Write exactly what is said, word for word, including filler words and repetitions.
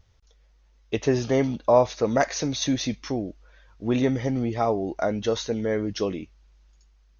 It is named after Maxim Soucy Proulx, William Henry Howell and Justin Mary Jolly.